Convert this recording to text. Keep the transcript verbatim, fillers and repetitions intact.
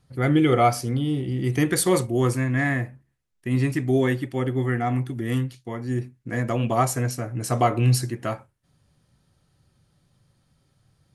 que vai melhorar, assim, e, e tem pessoas boas, né, né? Tem gente boa aí que pode governar muito bem, que pode, né, dar um basta nessa, nessa bagunça que tá.